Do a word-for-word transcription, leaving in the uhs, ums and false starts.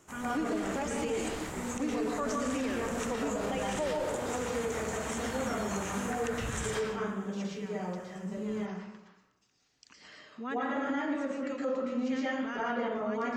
We will persevere, we will persevere, for we will lay hold. Tanzania. Waandamanaji wamefurika huko Tunisia baada ya mauaji